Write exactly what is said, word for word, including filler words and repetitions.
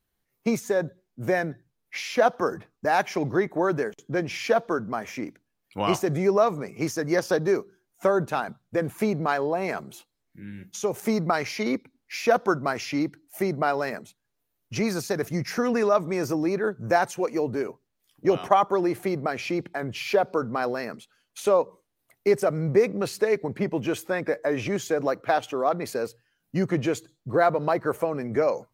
He said, then shepherd, the actual Greek word there, then shepherd my sheep. Wow. He said, do you love me? He said, yes, I do. Third time, then feed my lambs. Mm. So feed my sheep, shepherd my sheep, feed my lambs. Jesus said, if you truly love me as a leader, that's what you'll do. You'll wow. properly feed my sheep and shepherd my lambs. So it's a big mistake when people just think that, as you said, like Pastor Rodney says, you could just grab a microphone and go.